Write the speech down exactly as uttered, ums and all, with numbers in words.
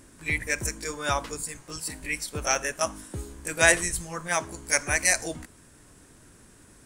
Complete कर सकते हो। मैं आपको सिंपल सी ट्रिक्स बता देता हूँ। तो गाइस इस मोड में आपको करना क्या है,